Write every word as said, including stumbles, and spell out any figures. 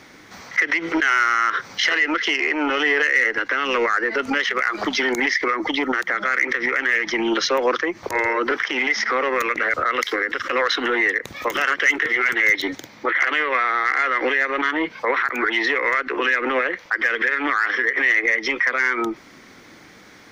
kadibna shalay markii in noola yara ee dadana la wacday dad meesha baan ku jirin liiska baan ku jirnaa taa qaar interview ana jin la soo qortay oo dadkii liiska hore la dhahay la soo dadka loo cusub loo yeeray oo qaar hata interview ana jin marka anaga waa aadan u yaabanahay waxa mucjiso oo aad u yaabno waay cadaalad noocaas inay hagaajin karaan